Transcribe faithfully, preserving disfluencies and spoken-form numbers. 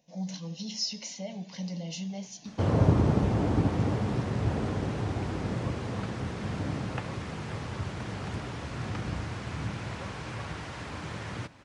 rencontre un vif succès auprès de la jeunesse italienne.